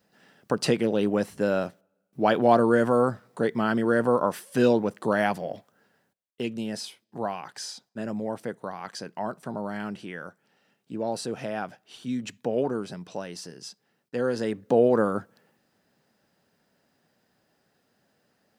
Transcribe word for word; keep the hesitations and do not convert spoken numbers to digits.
particularly with the Whitewater River, Great Miami River, are filled with gravel, igneous rocks, metamorphic rocks that aren't from around here. You also have huge boulders in places. There is a boulder